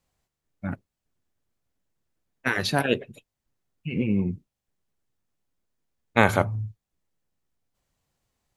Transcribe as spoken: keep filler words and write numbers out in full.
อ่าอ่าใช่อืมอืมอ่าครับ